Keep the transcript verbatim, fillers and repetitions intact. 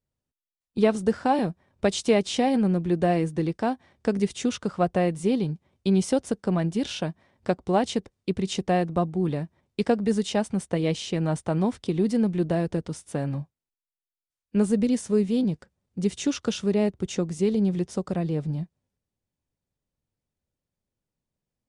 Я вздыхаю, почти отчаянно наблюдая издалека, как девчушка хватает зелень и несется к командирше, как плачет и причитает бабуля, и как безучастно стоящие на остановке люди наблюдают эту сцену. На «забери свой веник» девчушка швыряет пучок зелени в лицо королевне.